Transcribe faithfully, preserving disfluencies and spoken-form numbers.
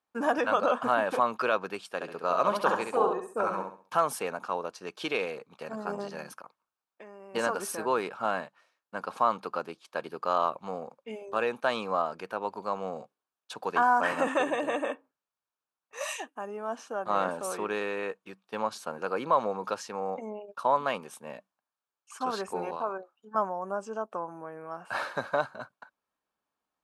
なるほど。なんか、はい、ファンクラブできたりとか、あの人も結構あの端正な顔立ちで綺麗みたいな感じじゃないですか。えー、でなんかすごい、はい、なんかファンとかできたりとか、もう、えー、バレンタインは下駄箱がもうチョコでいっぱいになってるみたいな。ありましたね、はい、そういう。それ言ってましたね。だから今も昔も変わんないんですね。そうですね、多分今も同じだと思います。